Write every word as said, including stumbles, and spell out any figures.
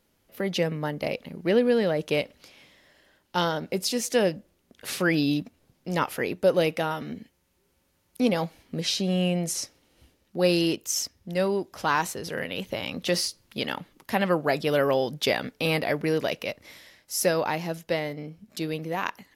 for Gym Monday. I really, really like it. Um, it's just a free, not free, but like, um, you know, machines, weights, no classes or anything, just, you know, kind of a regular old gym. And I really like it. So I have been doing that.